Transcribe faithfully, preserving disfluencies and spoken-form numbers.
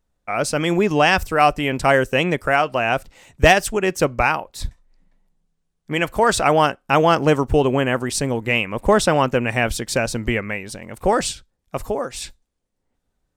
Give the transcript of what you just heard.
us. I mean, we laughed throughout the entire thing. The crowd laughed. That's what it's about. I mean, of course, I want I want Liverpool to win every single game. Of course, I want them to have success and be amazing. Of course. Of course.